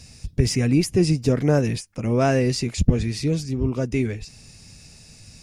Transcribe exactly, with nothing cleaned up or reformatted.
especialistes i jornades, trobades i exposicions divulgatives.